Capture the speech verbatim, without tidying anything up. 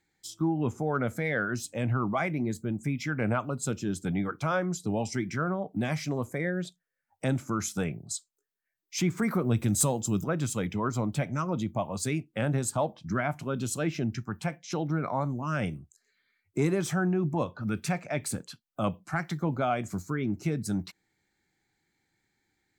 School of Foreign Affairs, and her writing has been featured in outlets such as the New York Times, the Wall Street Journal, National Affairs, and First Things. She frequently consults with legislators on technology policy and has helped draft legislation to protect children online. It is her new book, The Tech Exit, a practical guide for freeing kids and